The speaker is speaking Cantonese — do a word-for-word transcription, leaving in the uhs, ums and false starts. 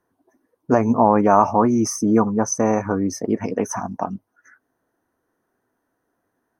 另外也可以使用一些去死皮的產品